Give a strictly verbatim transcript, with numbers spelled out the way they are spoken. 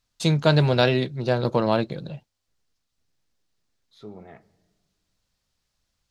瞬間でもなれるみたいなところもあるけどね。そうね。